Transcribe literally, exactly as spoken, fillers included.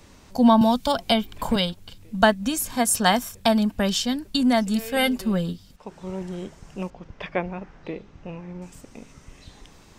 Kumamoto earthquake, but this has left an impression in a different way. 心に残ったかなって思いますね。